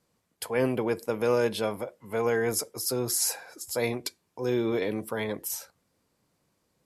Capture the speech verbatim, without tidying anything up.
Twinned with the village of Villers-sous-Saint-Leu in France.